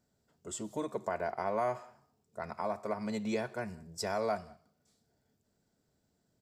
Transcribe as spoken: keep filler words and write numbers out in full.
Bersyukur kepada Allah karena Allah telah menyediakan jalan